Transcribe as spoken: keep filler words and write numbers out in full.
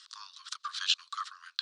all of the professional government.